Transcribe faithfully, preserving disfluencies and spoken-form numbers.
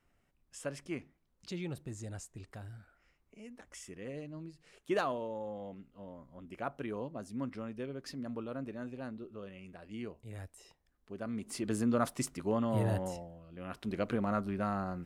Σ' αρέσκει. Και εκείνος παίζει ένα στυλ. Εντάξει ρε, νομίζω. Κοίτα, ο Ντικάπριο μαζί με τον Τζόνι Ντεπ έπαιξε μια πολύ ωραία ταινία το ενενήντα δύο. Που ήταν μητσί, έπαιζε τον αυτιστικό, ο Λεωνάρντο Ντικάπριο, η μάνα του ήταν